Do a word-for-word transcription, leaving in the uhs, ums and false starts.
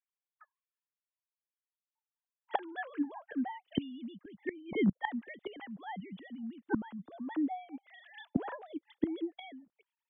Hello and welcome back to the E V Quick Read. I'm Chrissy and I'm glad you're joining me for Mindflow Monday. Well, I, and, and